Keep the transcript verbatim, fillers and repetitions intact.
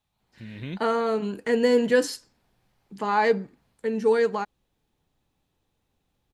Hmm. Um, and then just vibe, enjoy life.